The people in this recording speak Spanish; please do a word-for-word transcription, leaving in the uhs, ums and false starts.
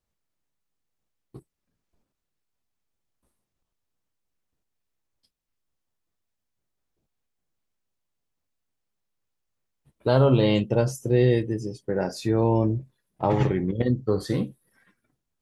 Claro, le entra estrés, desesperación, aburrimiento, ¿sí?